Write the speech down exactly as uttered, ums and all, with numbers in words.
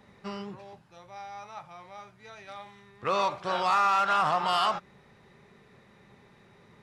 प्रोक्तवानहम